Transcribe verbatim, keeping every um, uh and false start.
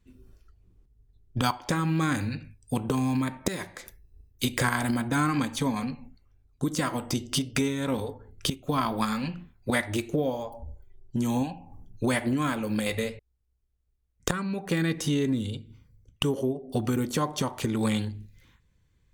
Dok tam man odongo matek i kare ma dano macon gucako tic ki gero ki kwar wang wek gikwo nyo wek nywal omede. Tam mukene tye ni tuku obedo cokcok ki lweny.